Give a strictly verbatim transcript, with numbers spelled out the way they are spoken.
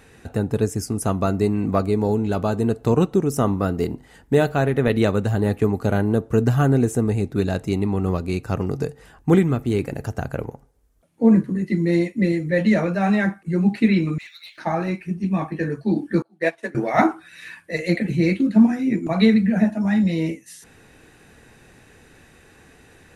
අත්‍යන්තර සිසුන් සම්බන්ධයෙන් වගේම ඔවුන් ලබා දෙන තොරතුරු සම්බන්ධයෙන් මේ ආකාරයට වැඩි අවධානයක් යොමු කරන්න ප්‍රධාන ලෙසම හේතු වෙලා තියෙන්නේ මොන වගේ කරුණුද? මුලින්ම අපි ඒ ගැන කතා කරමු. ඕනේ පුදුටි මේ මේ වැඩි අවධානයක් යොමු කිරීම මේ වගේ කාලයකදීම අපිට ලොකු ලොකු ගැටලුවක්. ඒකට හේතුව තමයි මගේ විග්‍රහය තමයි මේ